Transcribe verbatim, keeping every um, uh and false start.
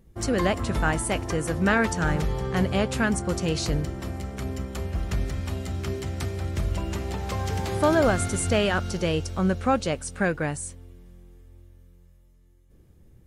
to electrify sectors of maritime and air transportation. Follow us to stay up to date on the project's progress.